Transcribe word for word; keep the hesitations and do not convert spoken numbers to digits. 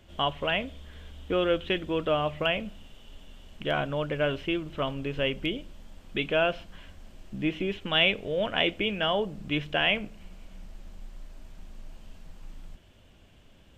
offline, your website go to offline. Yeah, no data received from this I P, because this is my own I P. Now this time